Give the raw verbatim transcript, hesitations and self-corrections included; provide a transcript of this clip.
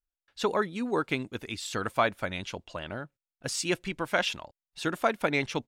So are you working with a certified financial planner, a C F P professional? Certified financial